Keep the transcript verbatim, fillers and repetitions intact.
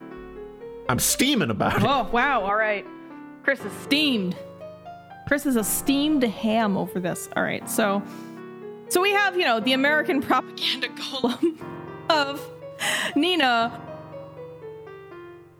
I'm steaming about it. Oh, wow. All right. Chris is steamed. Chris is a steamed ham over this. All right. So, so we have, you know, the American propaganda golem of Nina